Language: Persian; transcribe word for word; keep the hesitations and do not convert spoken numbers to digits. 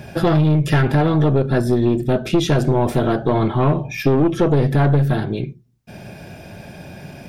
خواهیم کمتر آن را بپذیرید و پیش از موافقت با آنها شروط را بهتر بفهمیم.